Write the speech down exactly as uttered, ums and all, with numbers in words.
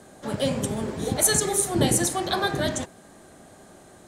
engcono esesifunda esifunda ama graduate